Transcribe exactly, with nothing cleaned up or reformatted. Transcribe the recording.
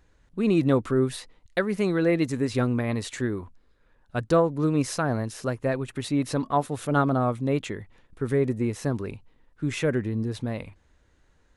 We need no proofs. Everything related to this young man is true. A dull, gloomy silence, like that which precedes some awful phenomena of nature, pervaded the assembly, who shuddered in dismay.